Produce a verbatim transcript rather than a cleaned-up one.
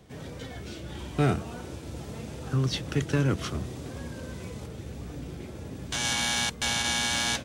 Huh. Where did you pick that up from?